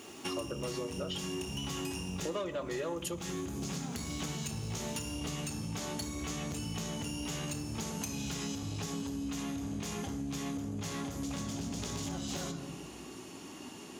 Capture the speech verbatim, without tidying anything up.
Kaldırmaz oyunlar. O da oynamıyor ya, o çok.